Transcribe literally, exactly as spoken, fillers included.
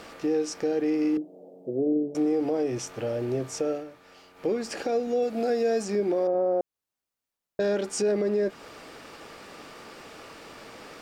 Те скорей в жизни моей странница, пусть холодная зима, сердце мне